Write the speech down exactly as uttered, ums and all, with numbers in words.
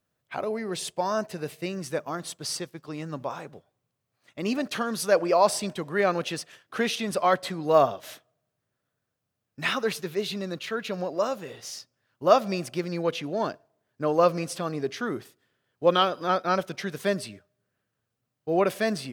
How do we respond to the things that aren't specifically in the Bible? And even terms that we all seem to agree on, which is Christians are to love. Now there's division in the church on what love is. Love means giving you what you want. No, love means telling you the truth. Well, not, not, not if the truth offends you. Well, what offends you?